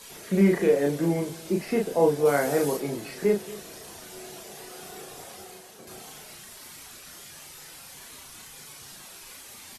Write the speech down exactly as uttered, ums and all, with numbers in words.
vliegen en doen. Ik zit als het ware helemaal in die strip.